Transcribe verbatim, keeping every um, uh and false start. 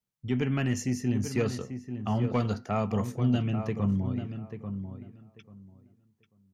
Yo permanecí silencioso, aun cuando estaba profundamente conmovido.